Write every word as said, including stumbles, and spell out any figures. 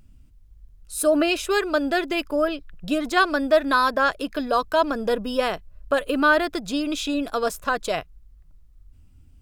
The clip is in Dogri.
सोमेश्वर मंदर दे कोल गिरिजा मंदर नांऽ दा इक लौह्का मंदर बी ऐ, पर इमारत जीर्ण शीर्ण अवस्था च ऐ।